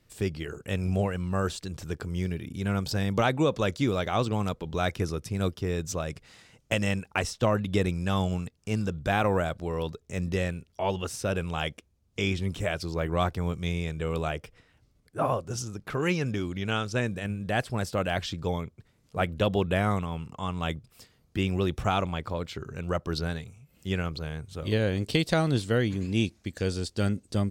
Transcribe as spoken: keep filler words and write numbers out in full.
figure and more immersed into the community. You know what I'm saying? But I grew up like you. Like I was growing up with black kids, Latino kids, like, and then I started getting known in the battle rap world, and then all of a sudden, like, Asian cats was like rocking with me, and they were like, oh, this is the Korean dude, you know what I'm saying? And that's when I started actually going, like, double down on, on like, being really proud of my culture and representing, you know what I'm saying? So yeah, and K-Town is very unique because it's done, done